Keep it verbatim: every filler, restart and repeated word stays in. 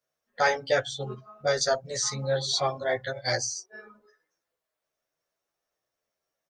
Time Capsule by Japanese singer-songwriter S.